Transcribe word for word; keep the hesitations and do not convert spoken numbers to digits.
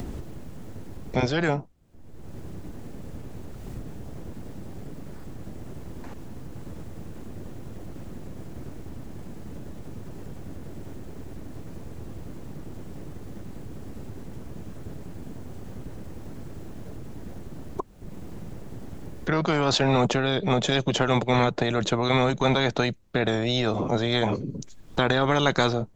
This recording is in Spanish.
¿En serio? Creo que hoy va a ser noche de, noche de escuchar un poco más a Taylor, che, porque me doy cuenta que estoy perdido. Así que, tarea para la casa.